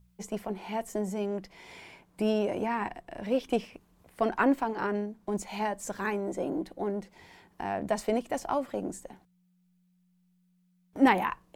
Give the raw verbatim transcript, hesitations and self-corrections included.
die von Herzen singt, die ja richtig von Anfang an uns Herz rein singt. Und äh, das finde ich das Aufregendste. Naja,